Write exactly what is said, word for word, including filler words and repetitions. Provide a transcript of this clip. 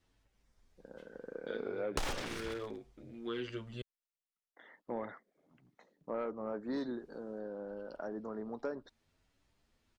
Euh, euh, ouais, je l'ai oublié. ouais. Voilà, dans la ville, euh, aller dans les montagnes.